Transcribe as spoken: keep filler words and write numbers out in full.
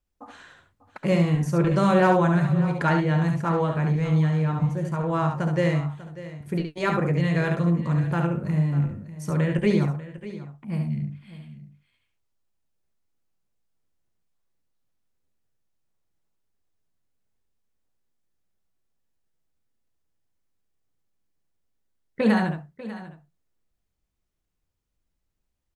Eh, sobre todo el agua no es muy cálida, no es agua caribeña, digamos, es agua bastante fría porque tiene que ver con, con estar eh, sobre el río. Eh, claro, claro.